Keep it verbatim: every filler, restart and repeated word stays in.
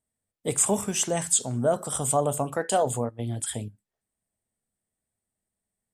Ik vroeg u slechts om welke gevallen van kartelvorming het ging.